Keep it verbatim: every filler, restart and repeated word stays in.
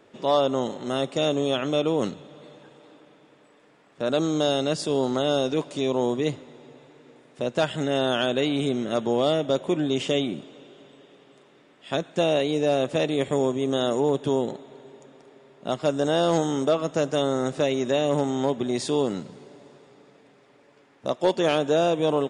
قالوا ما كانوا يعملون، فلما نسوا ما ذكروا به فتحنا عليهم أبواب كل شيء حتى إذا فرحوا بما أوتوا أخذناهم بغتة فإذا هم مبلسون. فقطع دابر